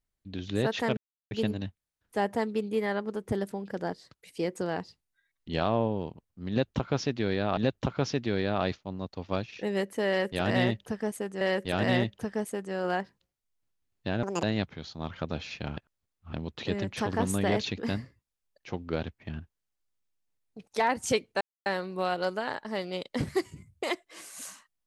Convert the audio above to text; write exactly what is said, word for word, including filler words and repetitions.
Düzlüğe çıkar Zaten bin, kendini. zaten bindiğin arabada telefon kadar bir fiyatı var. Ya millet takas ediyor ya. Millet takas ediyor ya iPhone'la Tofaş. Evet evet Yani evet takas ediyor evet yani evet takas ediyorlar. yani neden yapıyorsun arkadaş ya? Hani bu tüketim Evet, takas çılgınlığı da etme. gerçekten çok garip yani. Gerçekten bu arada hani